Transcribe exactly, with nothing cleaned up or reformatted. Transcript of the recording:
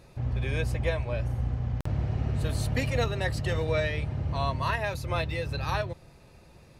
to do this again with. So speaking of the next giveaway, um, I have some ideas that I want